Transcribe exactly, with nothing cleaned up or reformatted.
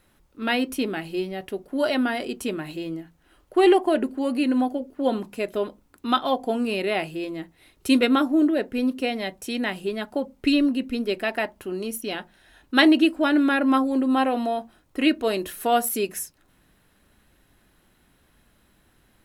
ma itimo ahinya, to kuo ema itimo ahinya. Kwelo kod kuo gin moko kuom ketho ma ok ong'ere ahinya. Timbe mahundu e piny Kenya tin ahinya kopim gi pinje kaka Tunisia, ma nigi kwan mar mahundu maromo three point four six.